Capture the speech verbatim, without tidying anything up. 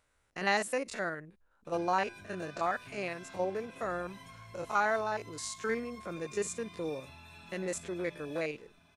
And as they turned, the light and the dark hands holding firm, the firelight was streaming from the distant door, and Mister Wicker waited.